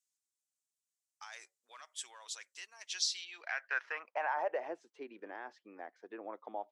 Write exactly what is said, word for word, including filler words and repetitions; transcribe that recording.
I went up to her. I was like, "Didn't I just see you at the thing?" And I had to hesitate even asking that because I didn't want to come off